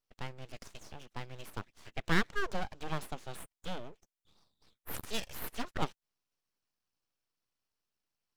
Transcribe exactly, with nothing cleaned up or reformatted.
j'ai pas aimé l'expression, j'ai pas aimé l'histoire. Et par rapport de, de Last of Us deux, ce qui est, ce qui est encore